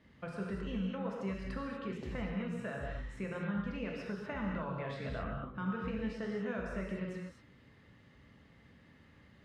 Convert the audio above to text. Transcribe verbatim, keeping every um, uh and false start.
har suttit inlåst i ett turkiskt fängelse sedan han greps för fem dagar sedan. Han befinner sig i högsäkerhets...